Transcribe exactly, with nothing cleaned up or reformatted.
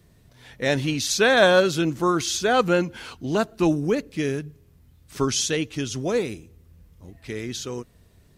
And he says in verse seven, let the wicked forsake his way. Okay, so